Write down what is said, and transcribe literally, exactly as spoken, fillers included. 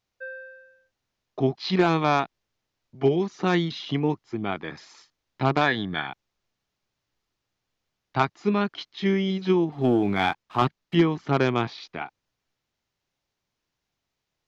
こちらは防災下妻です。ただいま竜巻注意情報が発表されました。